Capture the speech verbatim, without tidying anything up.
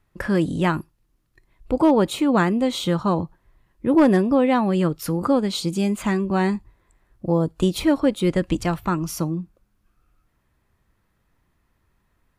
课一样。不过我去玩的时候，如果能够让我有足够的时间参观，我的确会觉得比较放松。